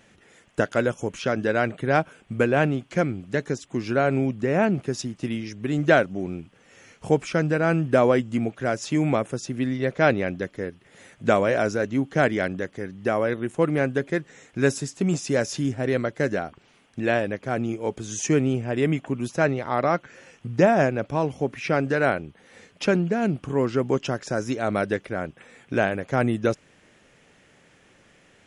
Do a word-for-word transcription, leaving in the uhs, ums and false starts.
تەقە لە خۆپیشاندەران کرا بەلانی کەم دە کەس کوژران و دەیان کەسی تریش بریندار بوون. خۆپیشاندەران داوای دیموکراسی و مافە سیڤیلینەکانیان دەکرد، داوای ئازادی و کاریان دەکرد، داوای ریفۆرمیان دەکرد لە سیستمی سیاسی هەرێمەکەدا. لایەنەکانی ئۆپۆزیسیۆنی هەرێمی کوردستانی عێراق دایانە پاڵ خۆپیشاندەران. چەندان پرۆژە بۆ چاکسازی ئامادەکران. لایەنەکانی دەست